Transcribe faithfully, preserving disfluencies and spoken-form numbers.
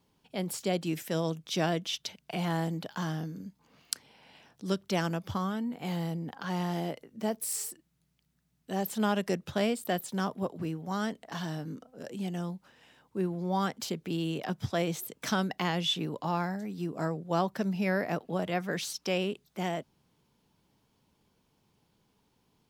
Instead, you feel judged and um, looked down upon, and uh, that's that's not a good place. That's not what we want. Um, you know, we want to be a place that come as you are. You are welcome here at whatever state that